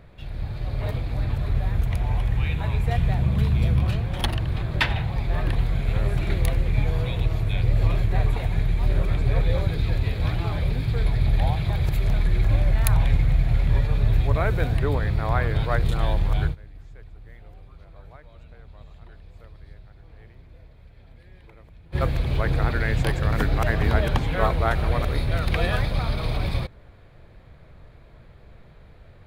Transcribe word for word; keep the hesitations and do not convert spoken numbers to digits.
What I've been doing now, I right now I'm one hundred eighty-six, a gain a little bit. I like to stay about one seventy-eight, one eighty. But up like one eighty-six or one ninety, I just drop back to one.